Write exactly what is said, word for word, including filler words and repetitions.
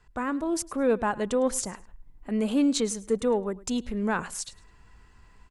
Brambles grew about the doorstep, and the hinges of the door were deep in rust.